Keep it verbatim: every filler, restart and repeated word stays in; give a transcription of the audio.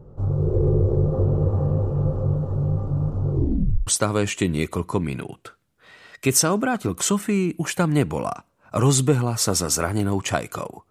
Stáva ešte niekoľko minút. Keď sa obrátil k Sofii, už tam nebola. Rozbehla sa za zranenou Čajkou.